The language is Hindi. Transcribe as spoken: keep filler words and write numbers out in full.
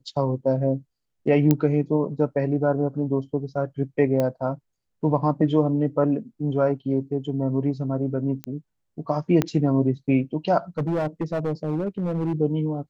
अच्छा होता है। या यूं कहे तो जब पहली बार मैं अपने दोस्तों के साथ ट्रिप पे गया था, तो वहां पे जो हमने पल एंजॉय किए थे, जो मेमोरीज हमारी बनी थी, वो काफी अच्छी मेमोरीज थी। तो क्या कभी आपके साथ ऐसा हुआ है कि मेमोरी बनी हो